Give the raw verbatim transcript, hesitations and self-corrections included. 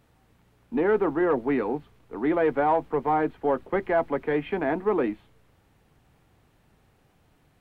Near the rear wheels, the relay valve provides for quick application and release